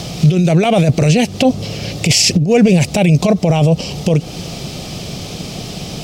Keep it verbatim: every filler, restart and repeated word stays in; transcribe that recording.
donde hablaba de proyectos que vuelven a estar incorporados por